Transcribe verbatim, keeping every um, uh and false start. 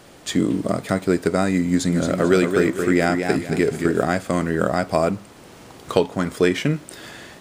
to uh, calculate the value using a, a really great free app that you can get for your iPhone or your iPod called Coinflation.